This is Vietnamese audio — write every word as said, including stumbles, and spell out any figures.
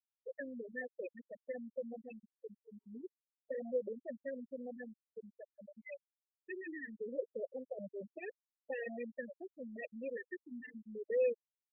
sẽ tăng mười hai phẩy hai phần trăm trong năm hai nghìn không trăm hai mươi mốt và mười bốn phần trăm trong năm hai nghìn không trăm hai mươi hai. Các ngân hàng với hỗ trợ an toàn vốn khác và nền tảng phát triển mạnh như là Techcombank, em bê,